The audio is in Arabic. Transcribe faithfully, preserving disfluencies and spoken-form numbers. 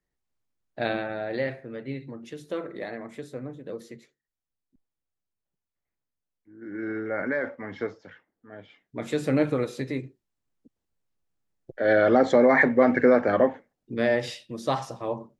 آه لعب في مدينة مانشستر، يعني مانشستر يونايتد أو السيتي. لا، لعب في مانشستر. ماشي. مانشستر يونايتد ولا السيتي؟ آه لا، سؤال واحد بقى انت كده هتعرف. ماشي، مصحصح أهو.